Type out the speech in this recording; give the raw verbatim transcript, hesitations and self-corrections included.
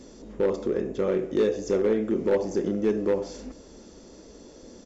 for us to enjoy. Yes, he's a very good boss. He's an Indian boss.